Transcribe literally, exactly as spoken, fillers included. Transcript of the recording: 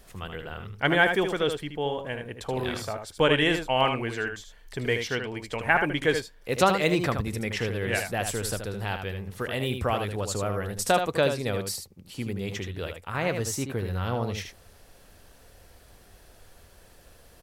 from under them. I mean, I feel for those people, and it totally yeah. sucks. But it is on Wizards to make sure the leaks don't happen because it's on any company to make sure there's yeah. that sort of stuff doesn't happen for any product whatsoever. And it's tough because you know it's human nature to be like, I have a secret and I want to. Sh-